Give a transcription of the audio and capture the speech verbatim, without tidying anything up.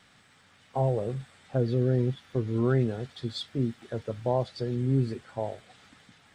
Olive has arranged for Verena to speak at the Boston Music Hall.